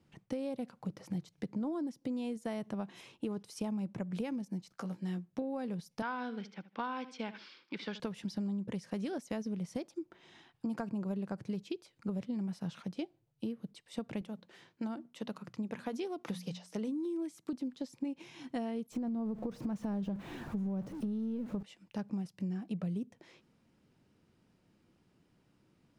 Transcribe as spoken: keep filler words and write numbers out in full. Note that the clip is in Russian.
артерия, какое-то, значит, пятно на спине из-за этого. И вот все мои проблемы, значит, головная боль, усталость, апатия и все, что, в общем, со мной не происходило, связывали с этим. Никак не говорили, как это лечить. Говорили, на массаж ходи, и вот типа все пройдет. Но что-то как-то не проходило. Плюс я часто ленилась, будем честны, э, идти на новый курс массажа. Вот. И, в общем, так моя спина и болит.